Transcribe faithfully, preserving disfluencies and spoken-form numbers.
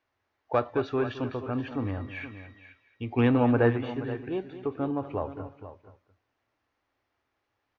Quatro pessoas estão tocando instrumentos, incluindo uma mulher vestida de preto tocando uma flauta.